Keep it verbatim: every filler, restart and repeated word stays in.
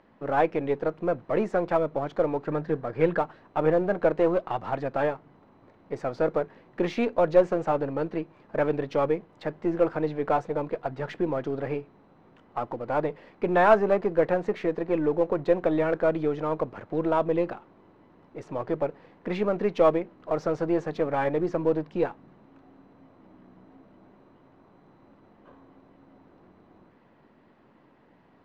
राय के नेतृत्व में बड़ी संख्या में पहुंचकर मुख्यमंत्री बघेल का अभिनंदन करते हुए आभार जताया। इस अवसर पर कृषि और जल संसाधन मंत्री रविंद्र चौबे, छत्तीसगढ़ खनिज विकास निगम के अध्यक्ष भी मौजूद रहे। आपको बता दें कि नया जिले के गठन से क्षेत्र के लोगों को जन कल्याणकारी योजनाओं का भरपूर लाभ मिलेगा। इस मौके पर कृषि मंत्री चौबे और संसदीय सचिव राय ने भी संबोधित किया।